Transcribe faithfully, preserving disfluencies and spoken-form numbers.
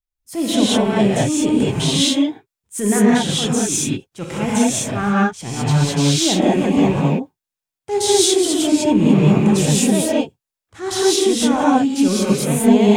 最受欢迎的经典点评师，自那时候起就开启了他想要成为诗人的念头。但是事实却并没有那么顺遂。他是直到一九九三年